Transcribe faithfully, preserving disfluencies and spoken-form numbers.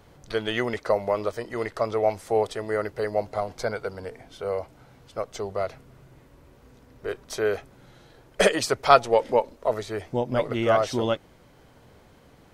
than the Unicon ones. I think Unicons are one forty and we're only paying one pound ten at the minute, so it's not too bad. But uh, it's the pads what, what obviously what make the, the actual like